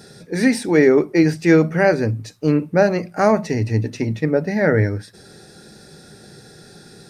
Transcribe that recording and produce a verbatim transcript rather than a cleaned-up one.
This view is still present in many outdated T T materials.